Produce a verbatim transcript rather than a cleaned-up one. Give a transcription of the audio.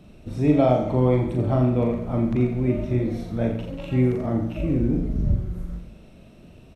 These are going to handle ambiguities like Q and Q.